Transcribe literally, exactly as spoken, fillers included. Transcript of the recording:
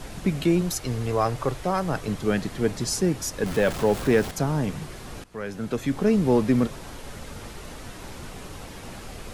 Big games in Milan Cortana in twenty twenty-six at the appropriate time. President of Ukraine Volodymyr